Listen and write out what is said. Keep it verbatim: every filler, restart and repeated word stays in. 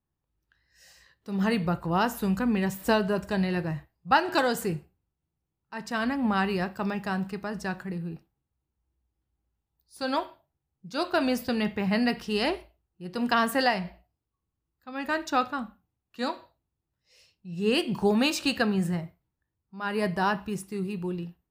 तुम्हारी बकवास सुनकर मेरा सर दर्द करने लगा है, बंद करो इसे। अचानक मारिया कमलकांत के पास जा खड़ी हुई। सुनो, जो कमीज तुमने पहन रखी है ये तुम कहाँ से लाए? कमलकांत चौंका। क्यों? ये गोमेश की कमीज है, मारिया दांत पीसती हुई बोली।